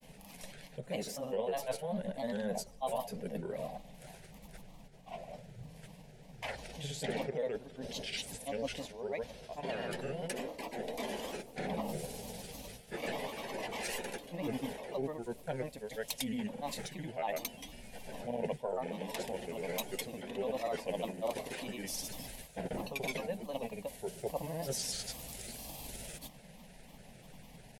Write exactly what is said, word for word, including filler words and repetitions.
Okay, so the last one, and then it's off to the grill. Just a quick order. And let's just right on our grill. Over kind of direct heat, not too high. One of the parts, just want to do it. So we will have some of the piece. For a couple minutes.